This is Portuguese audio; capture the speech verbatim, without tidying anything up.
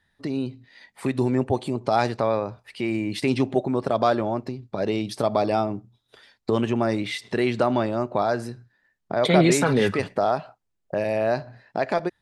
Sim, fui dormir um pouquinho tarde, tava, fiquei, estendi um pouco o meu trabalho ontem, parei de trabalhar em torno de umas três da manhã quase. Aí eu Que acabei isso, de amigo? despertar, é, aí acabei